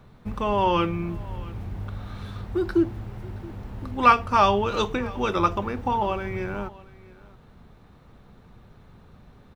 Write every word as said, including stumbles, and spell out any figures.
ก่อนก็คือกูรักเขาเออกูรักเขาไม่พออะไรเงี้ย